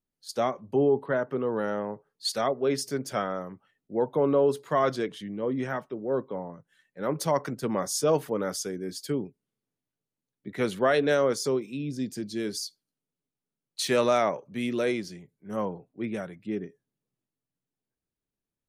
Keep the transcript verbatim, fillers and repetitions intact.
Stop bull crapping around. Stop wasting time. Work on those projects you know you have to work on. And I'm talking to myself when I say this too. Because right now it's so easy to just chill out, be lazy. No, we got to get it.